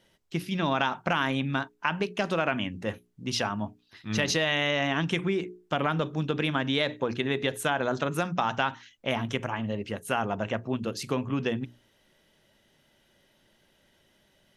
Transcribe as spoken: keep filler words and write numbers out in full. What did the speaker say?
che finora Prime ha beccato raramente, diciamo. Mm. Cioè c'è anche qui, parlando appunto prima di Apple che deve piazzare l'altra zampata, e anche Prime deve piazzarla, perché appunto si conclude